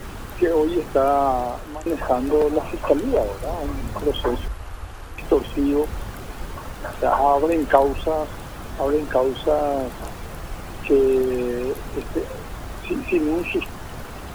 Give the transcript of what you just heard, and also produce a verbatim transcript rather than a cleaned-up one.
que hoy está manejando la fiscalía, ¿verdad? Un proceso extorsivo. O sea, abren causas, abren causas que este, sin, sin un